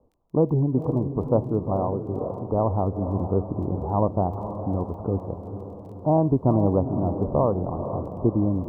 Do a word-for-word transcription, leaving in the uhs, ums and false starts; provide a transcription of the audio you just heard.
led to him becoming a professor of biology at Dalhousie University in Halifax, Nova Scotia, and becoming a recognized authority on amphibians,